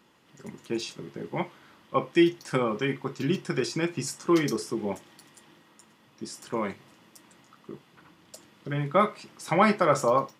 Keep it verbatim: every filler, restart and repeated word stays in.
이거 게시도 되고, 업데이트도 있고, 딜리트 대신에 디스트로이도 쓰고, 디스트로이. 그러니까 상황에 따라서